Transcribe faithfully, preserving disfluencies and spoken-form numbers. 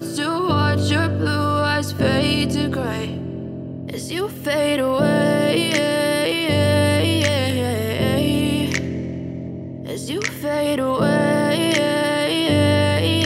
To watch your blue eyes fade to gray as you fade away, as you fade away.